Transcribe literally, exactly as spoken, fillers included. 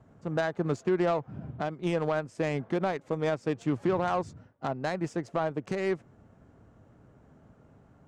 I'm back in the studio. I'm Ian Wentz saying good night from the S H U Fieldhouse on ninety-six point five The Cave.